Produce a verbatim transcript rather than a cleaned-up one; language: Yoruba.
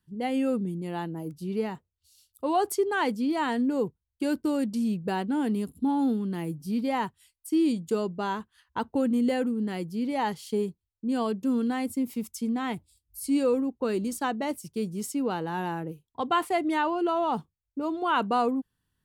lẹ́yìn òmìnira Nàìjíríà. Owó tí Nàìjíríà ń lò kí ó tó di ìgbà náà ni pọ́ùn Nàìjíríà tí ìjọba akónilẹ́rú Nàìjíríà ṣe ní ọdún nineteen fifty-nine tí orúkọ Elizabeth kejì sì wà lára rẹ̀. Ọbáfẹ́mi Awólọ́wọ̀ ló mú àbá orúkọ